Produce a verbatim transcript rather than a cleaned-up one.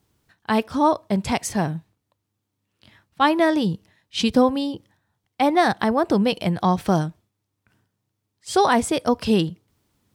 I called and texted her. Finally, she told me, Anna, I want to make an offer. So I said, okay.